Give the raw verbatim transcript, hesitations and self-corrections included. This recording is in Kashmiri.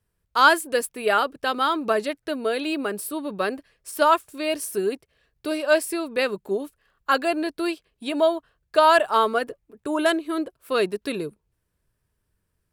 آز دٔستیاب تمام بجٹ تہٕ مٲلی منصوٗبہٕ بنٛد سافٹ ویئر سۭتۍ، تُہۍ ٲسِو بے وقوٗف اگر نہٕ تُہۍ یِمَو کارآمد ٹوُلن ہُنٛد فٲیدٕ تُلِو۔